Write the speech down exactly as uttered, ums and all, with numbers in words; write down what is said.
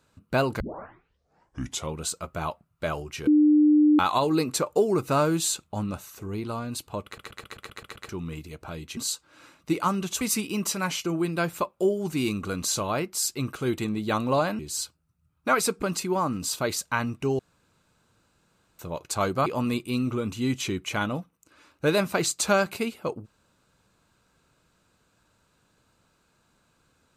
Belga, who told us about Belgium. I'll link to all of those on the Three Lions podcast media pages. The under twenty international window for all the England sides, including the Young Lions. Now it's the twenty-ones face Andorra of October on the England YouTube channel. They then face Turkey at